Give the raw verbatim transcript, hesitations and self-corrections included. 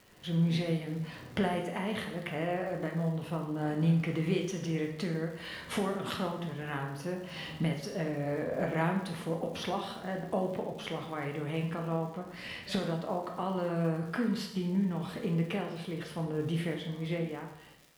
Zo'n museum pleit eigenlijk, hè, bij monden van uh, Nienke de Wit, de directeur, voor een grotere ruimte met uh, ruimte voor opslag, een open opslag waar je doorheen kan lopen, zodat ook alle kunst die nu nog in de kelders ligt van de diverse musea